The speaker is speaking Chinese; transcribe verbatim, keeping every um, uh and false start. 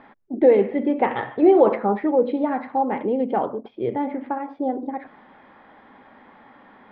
对，自己擀，因为我尝试过去亚超买那个饺子皮，但是发现亚超